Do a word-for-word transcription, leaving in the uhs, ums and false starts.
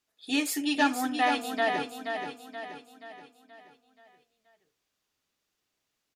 冷えすぎが問題になる